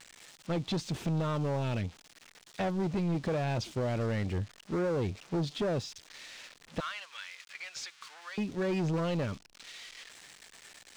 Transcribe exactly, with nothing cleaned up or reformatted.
Like, just a phenomenal outing. Everything you could ask for out of Ranger. Really. Was just dynamite against a great Rays lineup.